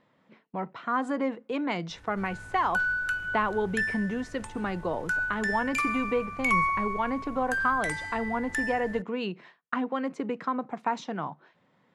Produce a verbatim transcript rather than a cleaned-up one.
more positive image for myself that will be conducive to my goals. I wanted to do big things. I wanted to go to college. I wanted to get a degree. I wanted to become a professional.